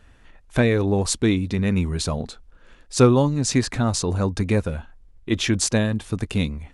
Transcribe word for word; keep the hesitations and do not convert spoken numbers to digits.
fail or speed in any result. So long as his castle held together, it should stand for the king.